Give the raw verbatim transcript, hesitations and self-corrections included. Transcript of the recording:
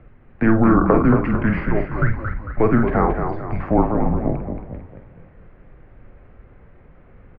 There were other traditional other towns before Cornwall.